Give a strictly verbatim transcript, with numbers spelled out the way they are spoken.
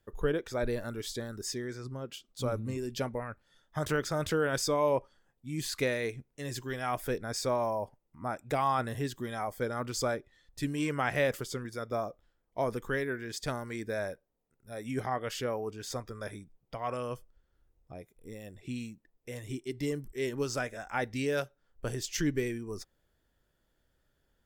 a critic because I didn't understand the series as much. So mm-hmm. I immediately jumped on Hunter x Hunter, and I saw Yusuke in his green outfit, and I saw my Gon in his green outfit, and I was just like, to me in my head, for some reason, I thought, oh, the creator just telling me that uh, Yu Hakusho was just something that he thought of, like, and he and he it didn't. It was like an idea, but his true baby was.